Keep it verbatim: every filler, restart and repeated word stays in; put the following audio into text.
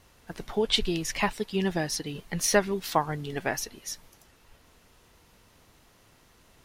at the Portuguese Catholic University and several foreign universities.